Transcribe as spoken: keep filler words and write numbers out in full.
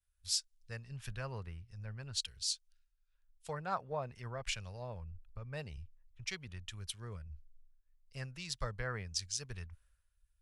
than infidelity in their ministers. For not one eruption alone, but many, contributed to its ruin, and these barbarians exhibited